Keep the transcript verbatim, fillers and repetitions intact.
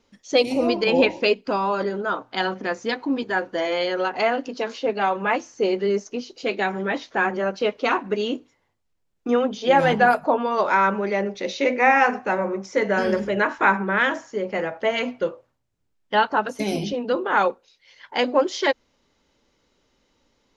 sem Que comida em horror. refeitório, não. Ela trazia a comida dela, ela que tinha que chegar mais cedo, eles que chegavam mais tarde, ela tinha que abrir. E um dia, ela ainda, Não. como a mulher não tinha chegado, estava muito cedo, ela ainda foi Hum, na farmácia, que era perto, ela estava se sim. sentindo mal. Aí, quando chegou,